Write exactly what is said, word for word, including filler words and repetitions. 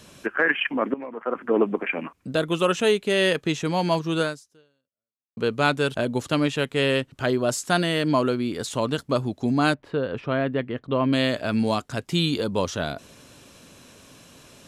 به خیرش مردم را به طرف دولت بکشانه. در گزارشایی که پیش ما موجود است به بعد گفته میشه که پیوستن مولوی صادق به حکومت شاید یک اقدام موقتی باشه.